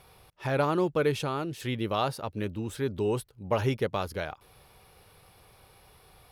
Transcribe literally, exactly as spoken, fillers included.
حیران و پریشان شری نواس اپنے دوسرے دوست بڑھئی کے پاس گیا۔